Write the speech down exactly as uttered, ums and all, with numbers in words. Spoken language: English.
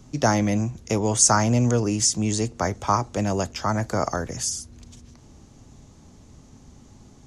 Diamond, it will sign and release music by pop and electronica artists.